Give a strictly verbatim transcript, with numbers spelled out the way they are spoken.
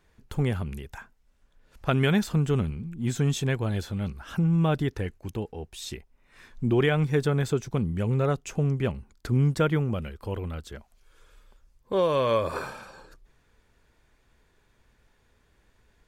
통해합니다. 반면에 선조는 이순신에 관해서는 한마디 대꾸도 없이 노량해전에서 죽은 명나라 총병 등자룡만을 거론하죠. 아...